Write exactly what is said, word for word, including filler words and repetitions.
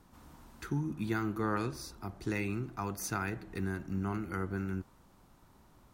Two young girls are playing outside in a nonurban